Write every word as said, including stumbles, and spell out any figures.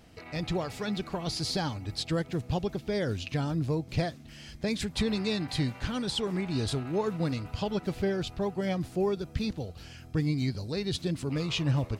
And to our friends across the Sound, it's Director of Public Affairs, John Voquette. Thanks for tuning in to Connoisseur Media's award-winning public affairs program for the people, bringing you the latest information to help